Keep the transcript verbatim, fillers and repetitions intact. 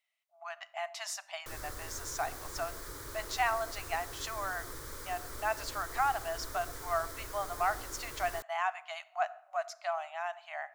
would anticipate in a business cycle. So it's been challenging, I'm sure, you know, not just for economists, but for people in the markets too, trying to navigate what, what's going on here.